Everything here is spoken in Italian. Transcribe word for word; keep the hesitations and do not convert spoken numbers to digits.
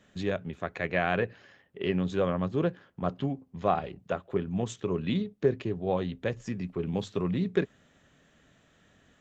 mi fa cagare e non si trovano armature, ma tu vai da quel mostro lì perché vuoi i pezzi di quel mostro lì, perché